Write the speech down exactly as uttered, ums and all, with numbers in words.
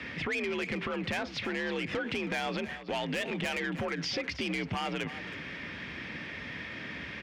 Three newly confirmed tests for nearly thirteen thousand, while Denton County reported sixty new positive